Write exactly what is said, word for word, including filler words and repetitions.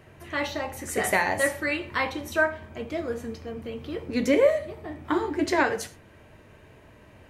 Hashtag success. success. They're free. iTunes Store. I did listen to them. Thank you. You did? Yeah. Oh, good job. It's